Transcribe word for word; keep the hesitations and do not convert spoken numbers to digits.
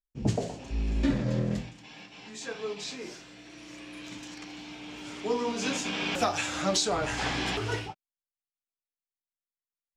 You said room C. What room is this? I thought, I'm sorry.